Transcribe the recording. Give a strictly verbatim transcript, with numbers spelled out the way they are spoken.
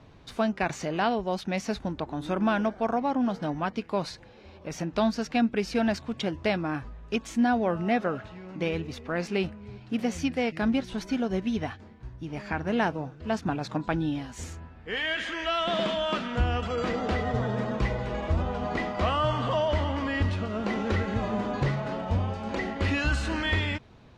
Fue encarcelado dos meses junto con su hermano por robar unos neumáticos. Es entonces que en prisión escucha el tema It's Now or Never de Elvis Presley y decide cambiar su estilo de vida y dejar de lado las malas compañías.